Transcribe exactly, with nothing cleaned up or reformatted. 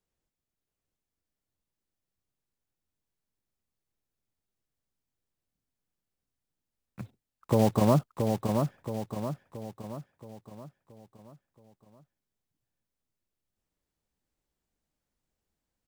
¿Cómo coma? ¿Cómo coma? ¿Cómo coma? ¿Cómo coma? ¿Cómo coma? ¿Cómo coma? ¿Cómo coma?